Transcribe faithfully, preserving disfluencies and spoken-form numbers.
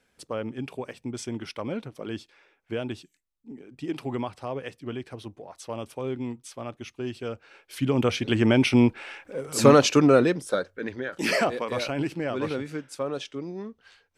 beim Intro echt ein bisschen gestammelt, weil ich, während ich die Intro gemacht habe, echt überlegt habe, so, boah, zweihundert Folgen, zweihundert Gespräche, viele unterschiedliche Menschen. zweihundert Stunden deiner Lebenszeit, wenn nicht mehr. Ja, ja wahrscheinlich mehr. Überleg mal, wie viel zweihundert Stunden